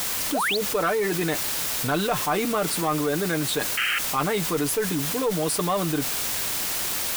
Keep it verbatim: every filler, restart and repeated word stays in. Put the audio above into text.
சூப்பரா எழுதினேன், நல்ல ஹை மார்க்ஸ் வாங்குவேன்னு நினைச்சேன். ஆனா இப்ப ரிசல்ட் இவ்வளவு மோசமா வந்திருக்கு.